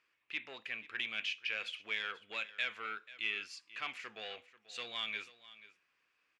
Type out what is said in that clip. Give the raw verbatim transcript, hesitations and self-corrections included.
people can pretty much just wear whatever is comfortable so long as